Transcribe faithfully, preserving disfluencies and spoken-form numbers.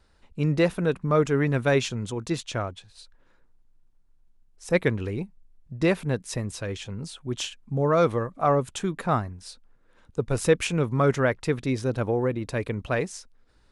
indefinite motor innervations or discharges. Secondly, definite sensations, which, moreover, are of two kinds: the perception of motor activities that have already taken place,